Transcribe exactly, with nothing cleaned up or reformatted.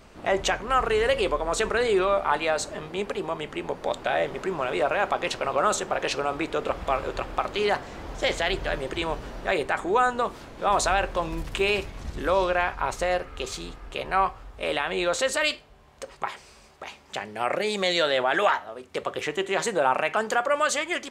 El Chuck Norris del equipo, como siempre digo, alias mi primo, mi primo posta, eh, mi primo en la vida real, para aquellos que no conocen, para aquellos que no han visto otros par otras partidas. Cesarito es mi primo, y ahí está jugando. Y vamos a ver con qué logra hacer que sí, que no, el amigo Cesarito. Bueno, bueno, Chuck Norris medio devaluado, ¿viste? Porque yo te estoy haciendo la recontra promoción y el tipo